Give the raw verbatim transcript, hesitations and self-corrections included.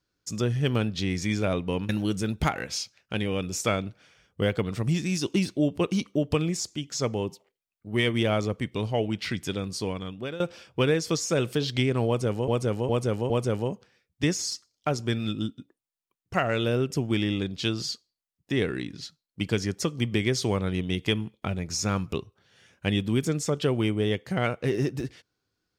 listen to him and Jay-Z's album, N-Words in Paris, and you'll understand where I'm coming from. He's, he's, he's open, he openly speaks about where we are as a people, how we treat it, and so on. And whether whether it's for selfish gain or whatever, whatever, whatever, whatever, this has been parallel to Willie Lynch's theories, because you took the biggest one and you make him an example. And you do it in such a way where you can't... It, it,